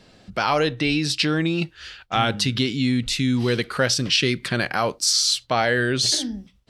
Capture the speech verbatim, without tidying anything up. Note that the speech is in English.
about a day's journey uh, mm. to get you to where the crescent shape kind of outspires